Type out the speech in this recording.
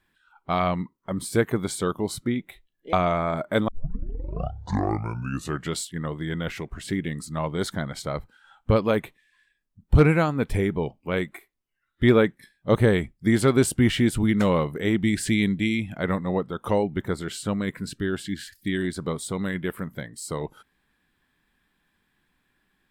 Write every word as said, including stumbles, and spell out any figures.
Um, I'm sick of the circle speak. Yeah. Uh, and, like, and these are just, you know, the initial proceedings and all this kind of stuff. But, like, put it on the table. Like, be like, okay, these are the species we know of. A, B, C, and D. I don't know what they're called because there's so many conspiracy theories about so many different things. So